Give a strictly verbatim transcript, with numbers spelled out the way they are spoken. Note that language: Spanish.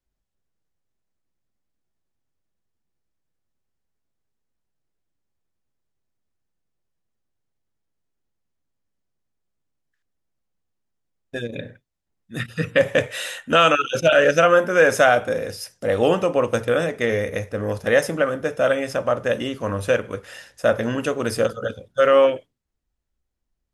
Eh, No, no, o sea, yo solamente de, o sea, te pregunto por cuestiones de que este, me gustaría simplemente estar en esa parte de allí y conocer, pues, o sea, tengo mucha curiosidad sobre eso, pero